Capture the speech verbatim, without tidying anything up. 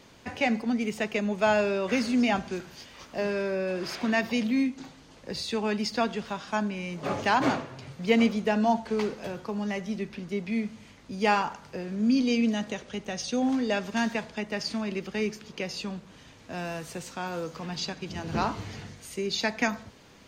Comment on dit les sakem? On va euh, résumer un peu euh, ce qu'on avait lu sur l'histoire du Chacham et du Tam. Bien évidemment que, euh, comme on l'a dit depuis le début, il y a euh, mille et une interprétations. La vraie interprétation et les vraies explications, euh, ça sera euh, quand Mashiach y viendra. C'est chacun